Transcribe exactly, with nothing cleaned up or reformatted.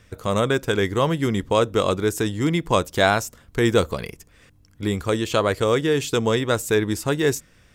کانال تلگرام یونیپاد به آدرس یونیپادکست پیدا کنید. لینک های شبکه های اجتماعی و سرویس های